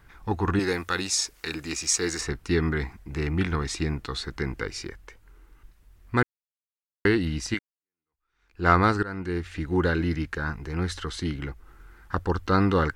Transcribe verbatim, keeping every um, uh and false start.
ocurrida en París el dieciséis de septiembre de mil novecientos setenta y siete. María fue y sigue la más grande figura lírica de nuestro siglo, aportando al